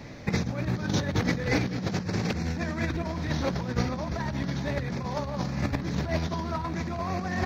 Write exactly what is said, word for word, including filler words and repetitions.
There is no discipline or no values anymore. Respect so long ago and